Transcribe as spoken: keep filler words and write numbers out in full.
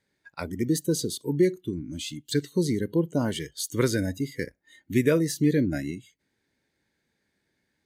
A kdybyste se z objektu naší předchozí reportáže z Tvrze na Tiché vydali směrem na jih,